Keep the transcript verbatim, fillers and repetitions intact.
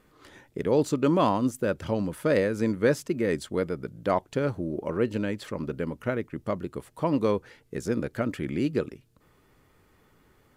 It also demands that Home Affairs investigates whether the doctor, who originates from the Democratic Republic of Congo, is in the country legally.